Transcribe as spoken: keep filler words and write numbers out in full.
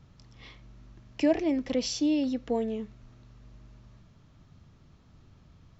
керлинг россия япония